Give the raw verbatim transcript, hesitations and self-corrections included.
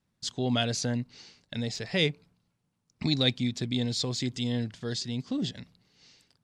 school medicine, and they say, hey, we'd like you to be an associate dean in diversity inclusion.